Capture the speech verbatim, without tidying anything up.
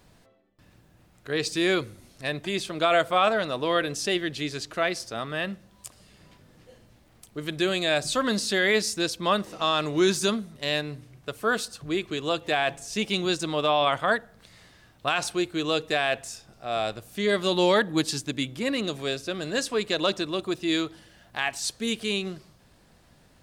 Grace to you and peace from God our Father and the Lord and Savior Jesus Christ. Amen. We've been doing a sermon series this month on wisdom, and the first week we looked at seeking wisdom with all our heart. Last week we looked at uh, the fear of the Lord, which is the beginning of wisdom, and this week I'd like to look with you at speaking